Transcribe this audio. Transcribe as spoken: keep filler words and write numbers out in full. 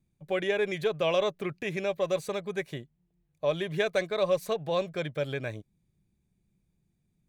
ପଡ଼ିଆରେ ନିଜ ଦଳର ତ୍ରୁଟିହୀନ ପ୍ରଦର୍ଶନକୁ ଦେଖି ଅଲିଭିଆ ତାଙ୍କର ହସ ବନ୍ଦ କରିପାରିଲେ ନାହିଁ।